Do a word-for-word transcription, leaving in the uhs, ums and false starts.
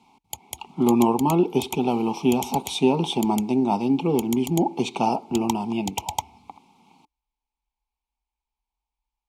Lo normal es que la velocidad axial se mantenga dentro del mismo escalonamiento.